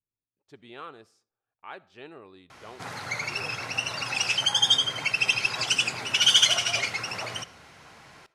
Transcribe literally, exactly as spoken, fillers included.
to be honest, I generally don't.